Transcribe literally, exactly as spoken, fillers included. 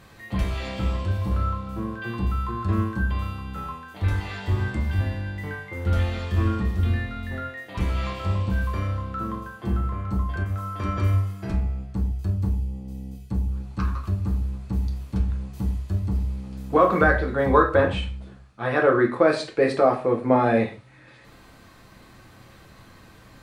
Welcome back to the Green Workbench. I had a request based off of my